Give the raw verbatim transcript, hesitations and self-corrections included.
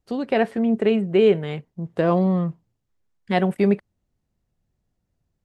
tudo que era filme em três D, né? Então, era um filme